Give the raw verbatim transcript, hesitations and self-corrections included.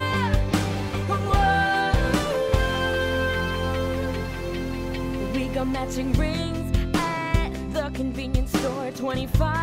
We got matching rings at the convenience store, twenty-five